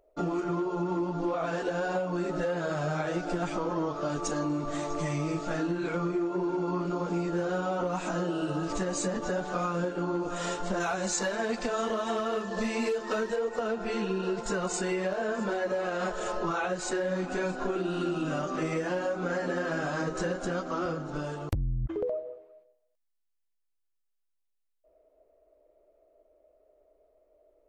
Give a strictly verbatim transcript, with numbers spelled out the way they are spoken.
قلوب على وداعك حرقة، كيف العيون إذا رحلت ستفعل؟ فعساك ربي قد قبلت صيامنا، وعساك كل قيامنا تتقبل.